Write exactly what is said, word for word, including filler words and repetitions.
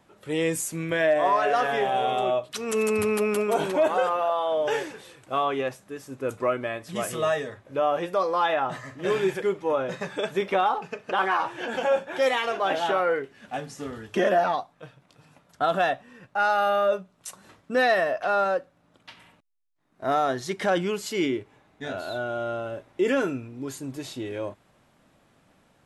Prince Mel. Oh, I love you. Mm, wow. Oh yes, this is the bromance. He's right a liar. Here. No, he's not a liar. You're this good boy. Zika, Naga, get out of my show. I'm sorry. Get out. Okay. Uh, 네. Uh, 아, Zika 율씨. Yes. 어, 이름 무슨 뜻이에요?